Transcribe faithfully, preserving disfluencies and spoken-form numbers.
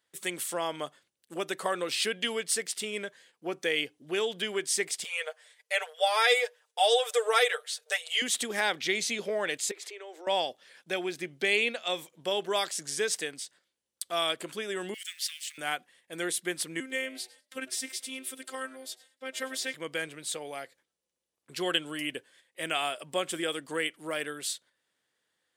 Thing from what the Cardinals should do at sixteen, what they will do at sixteen, and why all of the writers that used to have J C Horn at sixteen overall, that was the bane of Bo Brock's existence, uh, completely removed themselves from that, and there's been some new names put at sixteen for the Cardinals by Trevor Sikkema, Benjamin Solak, Jordan Reed, and uh, a bunch of the other great writers.